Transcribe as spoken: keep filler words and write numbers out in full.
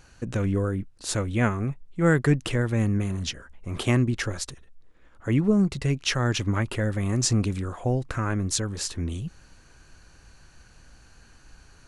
Though you're so young, you are a good caravan manager and can be trusted. Are you willing to take charge of my caravans and give your whole time and service to me?"